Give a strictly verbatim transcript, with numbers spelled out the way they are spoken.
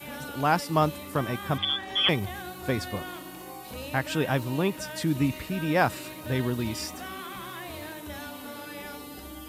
last month from a company Facebook. Actually, I've linked to the P D F they released